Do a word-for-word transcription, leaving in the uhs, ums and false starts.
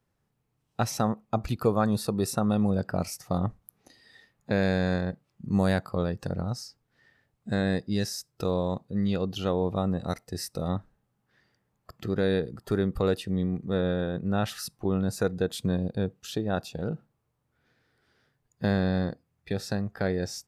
sam, aplikowaniu sobie samemu lekarstwa. E, moja kolej teraz. E, jest to nieodżałowany artysta, który, którym polecił mi e, nasz wspólny, serdeczny e, przyjaciel. E, piosenka jest